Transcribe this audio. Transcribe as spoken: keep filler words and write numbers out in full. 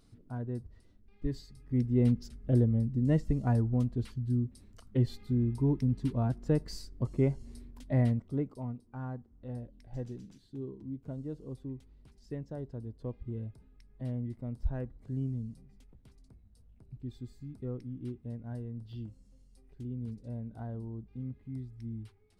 added this gradient element. The next thing I want us to do is to go into our text, okay, and click on add a heading. So we can just also center it at the top here, and you can type cleaning. Okay, so C L E A N I N G, cleaning, and I would increase the